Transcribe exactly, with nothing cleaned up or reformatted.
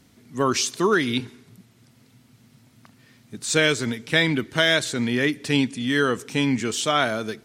verse three, it says, "And it came to pass in the eighteenth year of King Josiah that